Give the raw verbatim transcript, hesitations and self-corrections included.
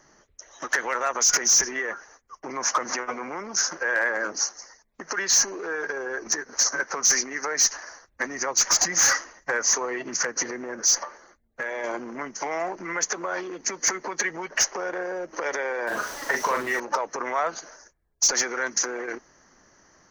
porque aguardava-se quem seria o novo campeão do mundo, uh, e por isso, uh, de, de, a todos os níveis, a nível desportivo, uh, foi efetivamente uh, muito bom, mas também aquilo que foi o contributo para, para a economia local, por um lado, ou seja, durante